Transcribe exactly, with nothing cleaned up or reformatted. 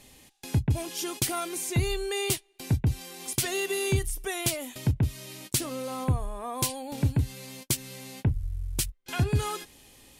Won't you come and see me? 'Cause baby, it's been too long. I know